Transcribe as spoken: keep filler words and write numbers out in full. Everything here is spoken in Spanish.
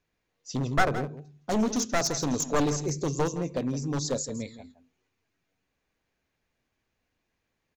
Sin embargo, hay muchos pasos en los cuales estos dos mecanismos se asemejan.